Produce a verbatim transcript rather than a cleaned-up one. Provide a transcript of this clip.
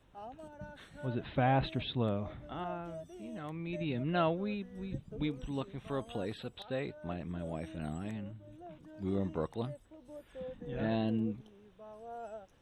Was it fast or slow? Uh, you know, medium. No, we we we were looking for a place upstate, my my wife and I, and we were in Brooklyn. Yeah. And